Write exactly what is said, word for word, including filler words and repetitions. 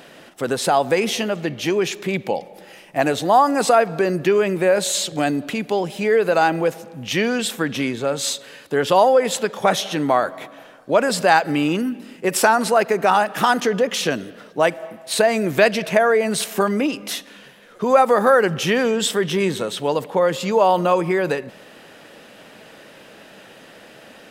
for the salvation of the Jewish people. And as long as I've been doing this, when people hear that I'm with Jews for Jesus, there's always the question mark. What does that mean? It sounds like a contradiction, like saying vegetarians for meat. Who ever heard of Jews for Jesus? Well, of course, you all know here that